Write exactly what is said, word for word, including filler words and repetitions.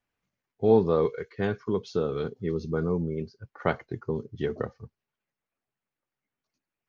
Although a careful observer, he was by no means a practical geographer.